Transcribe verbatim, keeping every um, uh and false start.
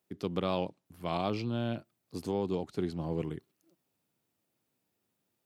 to bral vážne z dôvodov, o ktorých sme hovorili.